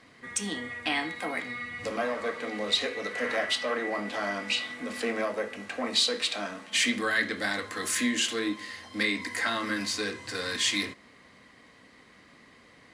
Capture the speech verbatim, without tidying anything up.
Dean and Thornton. The male victim was hit with a pickaxe thirty-one times, the female victim twenty-six times. She bragged about it profusely, made the comments that uh, she had